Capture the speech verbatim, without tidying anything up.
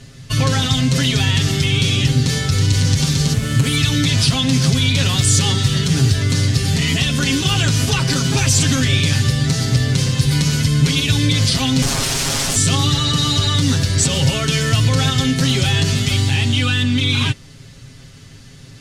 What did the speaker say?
We're on for you and me. We don't get drunk, we get awesome. And every motherfucker best agree. We don't get drunk, some. So order up around for you and me, and you and me.